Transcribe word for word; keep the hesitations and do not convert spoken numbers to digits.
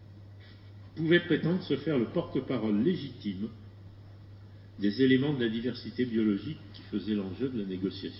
pouvait prétendre se faire le porte-parole légitime des éléments de la diversité biologique qui faisaient l'enjeu de la négociation.